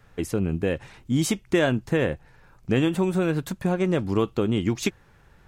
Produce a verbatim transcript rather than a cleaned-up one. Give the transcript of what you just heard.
있었는데 이십 대한테 내년 총선에서 투표하겠냐 물었더니 육십